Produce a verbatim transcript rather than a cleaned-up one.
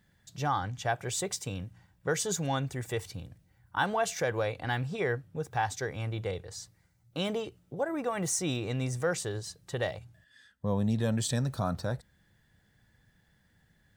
John chapter sixteen, verses one through fifteen. I'm Wes Treadway, and I'm here with Pastor Andy Davis. Andy, what are we going to see in these verses today? Well, we need to understand the context.